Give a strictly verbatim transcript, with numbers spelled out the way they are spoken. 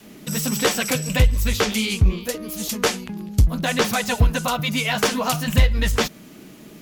Bis zum Schluss, da könnten Welten zwischenliegen. Welten zwischenliegen. Und deine zweite Runde war wie die erste, du hast denselben Mist.